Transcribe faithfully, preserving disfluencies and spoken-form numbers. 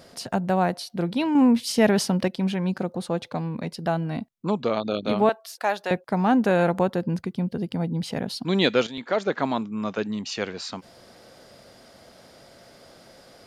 отдавать другим сервисам, таким же микрокусочкам эти данные. Ну да, да, да. И вот каждая команда работает над каким-то таким одним сервисом. Ну нет, даже не каждая команда над одним сервисом.